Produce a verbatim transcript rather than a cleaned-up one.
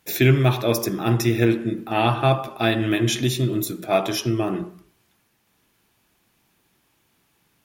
Der Film macht aus dem Antihelden Ahab einen menschlichen und sympathischen Mann.